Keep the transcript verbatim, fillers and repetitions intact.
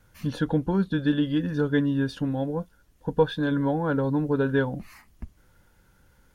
Il se compose de délégués des organisations membres, proportionnellement à leur nombre d'adhérents.